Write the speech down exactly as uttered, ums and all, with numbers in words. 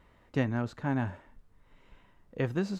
Again, that was kind of... If this is